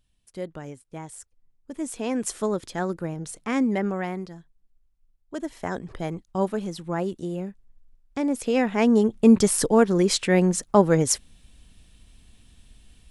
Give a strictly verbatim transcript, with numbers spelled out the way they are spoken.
stood by his desk, with his hands full of telegrams and memoranda, with a fountain pen over his right ear, and his hair hanging in disorderly strings over his